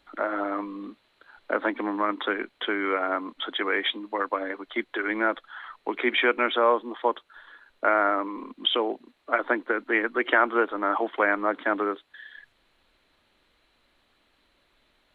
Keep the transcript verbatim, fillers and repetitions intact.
Um, I think I'm run to to um, situations whereby we keep doing that, we'll keep shooting ourselves in the foot. Um, so I think that the the candidate, and hopefully I'm that candidate,